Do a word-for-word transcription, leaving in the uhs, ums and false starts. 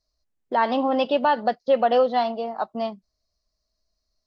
Planning होने के बाद बच्चे बड़े हो जाएंगे अपने।